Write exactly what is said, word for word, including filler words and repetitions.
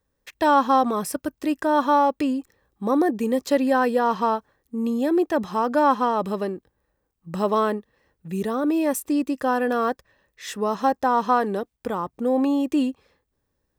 प्रकाशिताः मासपत्रिकाः अपि मम दिनचर्यायाः नियमितभागाः अभवन्। भवान् विरामे अस्तीति कारणात् श्वः ताः न प्राप्नोमि इति